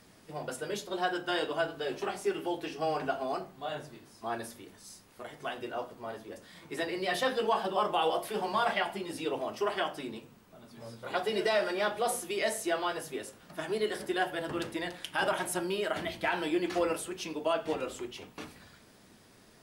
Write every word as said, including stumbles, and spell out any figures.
تمام. بس لما يشتغل هذا الدايود وهذا الدايود شو راح يصير الفولتج هون لهون؟ ماينس في اس. ماينس في اس، فراح يطلع عندي الاوتبوت ماينس في اس. اذا اني اشغل واحد واربعه واطفيهم ما راح يعطيني زيرو هون، شو راح يعطيني؟ راح يعطيني دائما يا بلس في اس يا ماينس في اس. فاهمين الاختلاف بين هذول الاثنين؟ هذا راح نسميه، راح نحكي عنه يوني بولر سويتشنج وباي بولر سويتشنج.